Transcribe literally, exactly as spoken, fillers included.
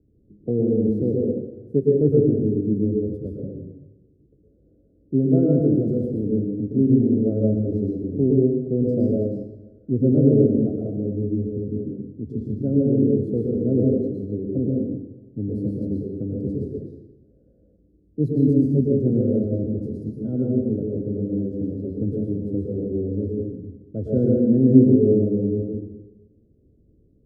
oil in the soil fit perfectly with the degrowth perspective. The environmental justice movement, including the environmentalism of the poor, coincides with another main platform of the degrowth movement, which is to downgrade the social relevance of the economy in the sense of chromatistics. This means to take the generalized market system out of the collective imagination as a principle of social organization by showing that many people are